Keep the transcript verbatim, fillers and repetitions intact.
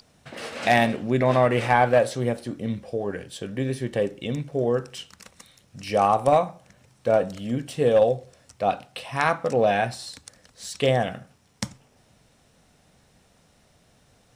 and we don't already have that, so we have to import it. So to do this, we type import java.util.capital S scanner.